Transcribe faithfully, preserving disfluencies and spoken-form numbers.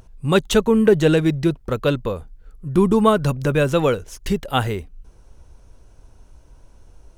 मच्छकुंड जलविद्युत प्रकल्प डुडुमा धबधब्याजवळ स्थित आहे.